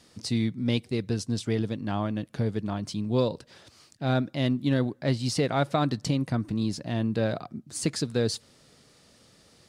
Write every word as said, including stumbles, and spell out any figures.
to make their business relevant now in a COVID nineteen world. Um, and, you know, as you said, I founded ten companies, and uh, six of those